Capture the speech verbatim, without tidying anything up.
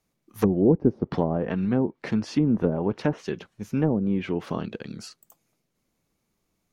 The water supply and milk consumed there were tested, with no unusual findings.